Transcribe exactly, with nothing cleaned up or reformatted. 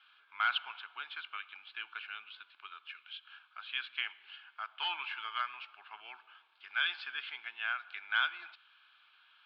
más consecuencias para quien esté ocasionando este tipo de acciones. Así es que a todos los ciudadanos, por favor, que nadie se deje engañar, que nadie